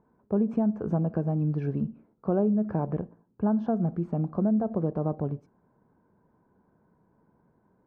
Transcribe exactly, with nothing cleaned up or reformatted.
Policjant zamyka za nim drzwi. Kolejny kadr. Plansza z napisem Komenda Powiatowa Policji.